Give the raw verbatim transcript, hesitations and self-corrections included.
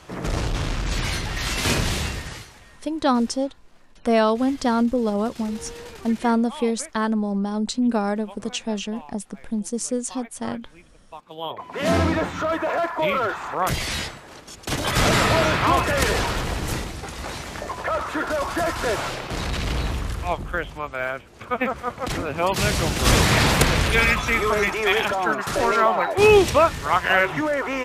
Nothing daunted, they all went down below at once and found the fierce animal mounting guard over the treasure as the princesses had said. The enemy destroyed the headquarters! Located! Capture the objective! Oh, Chris, my bad. Where the hell did that go from? As soon as he put his hands turned the corner, I was like, ooh, fuck! Rocket! U A V!